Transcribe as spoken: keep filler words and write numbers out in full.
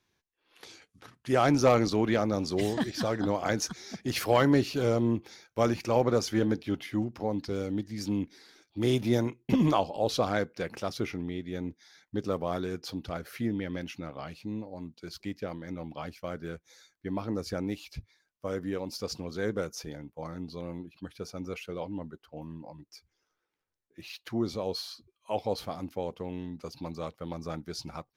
Die einen sagen so, die anderen so. Ich sage nur eins, ich freue mich, ähm, weil ich glaube, dass wir mit YouTube und äh, mit diesen Medien, auch außerhalb der klassischen Medien, mittlerweile zum Teil viel mehr Menschen erreichen. Und es geht ja am Ende um Reichweite. Wir machen das ja nicht, weil wir uns das nur selber erzählen wollen, sondern ich möchte das an dieser Stelle auch mal betonen. Und ich tue es aus, auch aus Verantwortung, dass man sagt, wenn man sein Wissen hat,